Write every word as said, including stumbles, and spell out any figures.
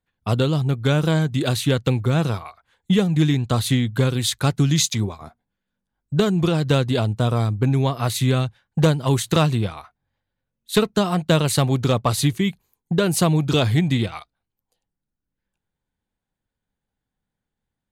adalah negara di Asia Tenggara yang dilintasi garis khatulistiwa dan berada di antara benua Asia dan Australia, serta antara Samudra Pasifik dan Samudra Hindia.